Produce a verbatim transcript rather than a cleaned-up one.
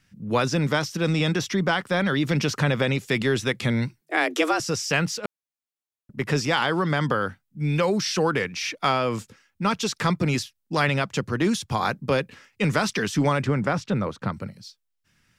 was invested in the industry back then, or even just kind of any figures that can uh, give us a sense of, because yeah, I remember no shortage of not just companies lining up to produce pot, but investors who wanted to invest in those companies.